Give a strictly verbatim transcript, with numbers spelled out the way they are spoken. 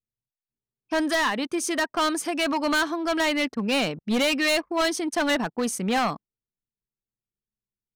현재 알유티씨닷컴 세계보그마 헌금라인을 통해 미래교회 후원 신청을 받고 있으며